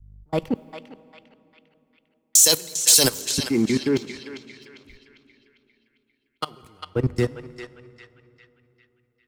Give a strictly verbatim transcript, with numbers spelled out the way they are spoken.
Like, like, like, seventy percent of Steam users LinkedIn.